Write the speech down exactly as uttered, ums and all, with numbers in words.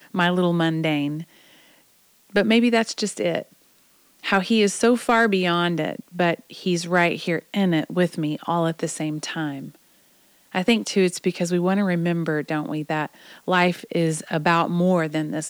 my little mundane. But maybe that's just it. How he is so far beyond it, but he's right here in it with me all at the same time. I think, too, it's because we want to remember, don't we, that life is about more than this